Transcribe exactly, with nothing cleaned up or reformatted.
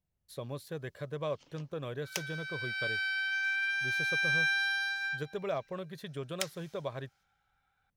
ସମସ୍ୟା ଦେଖାଦେବା ଅତ୍ୟନ୍ତ ନୈରାଶ୍ୟଜନକ ହୋଇପାରେ, ବିଶେଷତଃ, ଯେତେବେଳେ ଆପଣ କିଛି ଯୋଜନା ସହିତ ବାହାରି